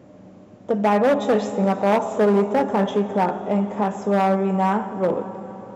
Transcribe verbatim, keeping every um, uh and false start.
The Bible Church Singapore Seletar Country Club and Casuarina Road